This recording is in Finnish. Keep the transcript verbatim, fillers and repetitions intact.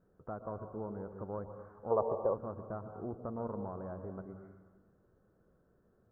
tai kausituomio, jotka voi olla sitten osa sitä uutta normaalia esimerkiksi.